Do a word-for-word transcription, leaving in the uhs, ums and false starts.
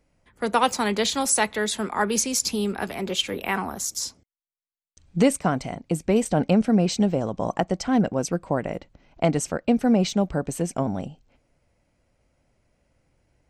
for thoughts on additional sectors from R B C's team of industry analysts. This content is based on information available at the time it was recorded and is for informational purposes only.